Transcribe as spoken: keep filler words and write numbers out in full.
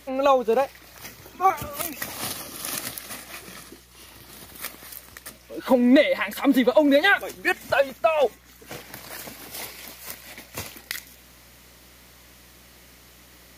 lâu rồi đấy. Không nể hàng xóm gì với ông đấy nhá. Mày biết tay tao.